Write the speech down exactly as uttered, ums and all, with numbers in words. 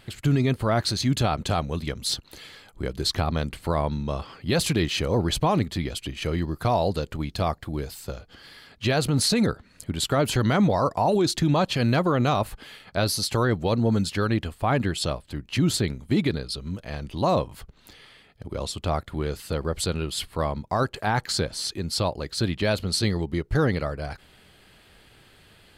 Thanks for tuning in for Access Utah. I'm Tom Williams. We have this comment from uh, yesterday's show, or responding to yesterday's show. You recall that we talked with uh, Jasmine Singer, who describes her memoir, Always Too Much and Never Enough, as the story of one woman's journey to find herself through juicing, veganism, and love. And we also talked with uh, representatives from Art Access in Salt Lake City. Jasmine Singer will be appearing at Art Access.